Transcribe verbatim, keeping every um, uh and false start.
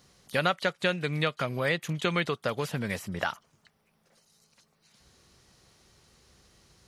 연합작전 능력 강화에 중점을 뒀다고 설명했습니다.